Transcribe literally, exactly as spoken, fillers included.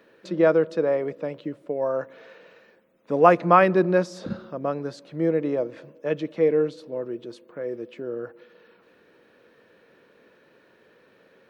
Together today, we thank you for the like-mindedness among this community of educators. Lord, we just pray that your